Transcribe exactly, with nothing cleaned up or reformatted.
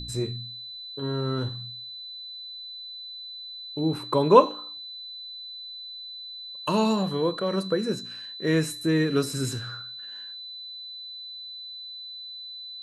Sí. Ah, uf, ¿Congo? Oh, me voy a acabar los países. Este, los...